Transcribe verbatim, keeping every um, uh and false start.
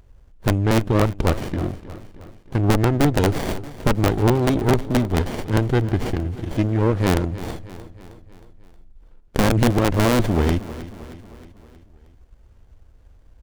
and may God bless you. And remember this, that my only earthly wish and ambition is in your hands. Then he went on his way.